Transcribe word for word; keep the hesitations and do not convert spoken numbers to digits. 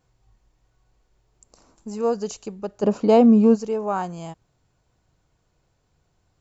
звездочки баттерфляй мьюзревание